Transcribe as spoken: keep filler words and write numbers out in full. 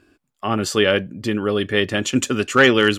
honestly, I didn't really pay attention to the trailers